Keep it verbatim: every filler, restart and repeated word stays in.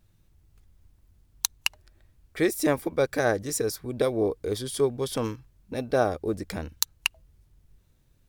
Christianfo bɛkaa Jesus wu da wɔ asuso bosom ne da a odzi kan.